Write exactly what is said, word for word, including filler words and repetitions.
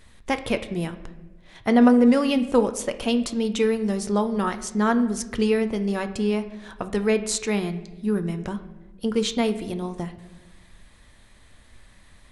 That kept me up, and among the million thoughts that came to me during those long nights, none was clearer than the idea of the Red Strand, you remember, English Navy and all that.